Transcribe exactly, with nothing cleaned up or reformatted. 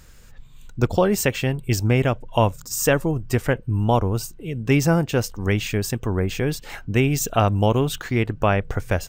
The quality section is made up of several different models. These aren't just ratios, simple ratios. These are models created by professors.